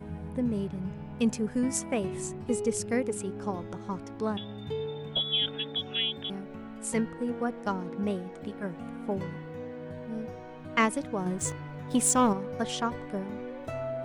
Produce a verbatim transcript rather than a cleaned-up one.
The maiden, into whose face his discourtesy called the hot blood. Simply what God made the earth for. As it was, he saw a shop girl